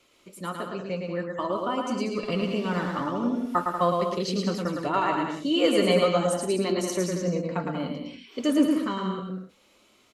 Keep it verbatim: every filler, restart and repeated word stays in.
It's not that we think we're qualified to do anything on our own. Our qualification comes from God, and He has enabled us to be ministers of the new covenant. It doesn't come